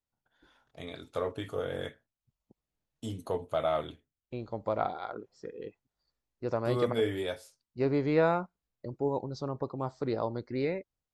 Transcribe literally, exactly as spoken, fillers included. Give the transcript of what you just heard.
En el trópico es incomparable. Incomparable, sí. Yo también, ¿Tú ¿qué más? dónde vivías? Yo vivía en un poco- una zona un poco más fría, o me crié